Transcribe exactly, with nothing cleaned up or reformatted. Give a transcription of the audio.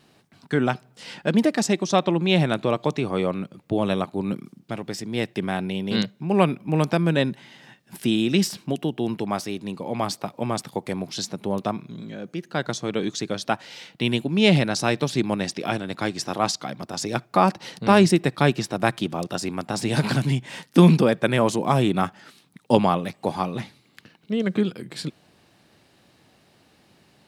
Kyllä. Mitenkäs hei, kun sä oot ollut miehenä tuolla kotihoidon puolella, kun mä rupesin miettimään, niin, niin mm. mulla on, mulla on tämmönen fiilis, mututuntuma siitä niin kuin omasta, omasta kokemuksesta tuolta pitkäaikaishoidon yksiköstä, niin, niin kuin miehenä sai tosi monesti aina ne kaikista raskaimmat asiakkaat, mm. tai sitten kaikista väkivaltaisimmat asiakkaat, niin tuntuu, että ne osu aina omalle kohdalle. Niin, no kyllä,